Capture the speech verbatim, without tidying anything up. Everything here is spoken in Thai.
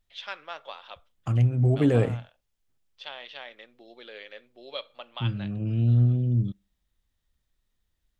แอคชั่นมากกว่าครับเอาเน้นบู๊แบบว่าไปเลยใช่ใช่เน้นบู๊ไปเลยเน้นบู๊แบบอืมันๆน่ะม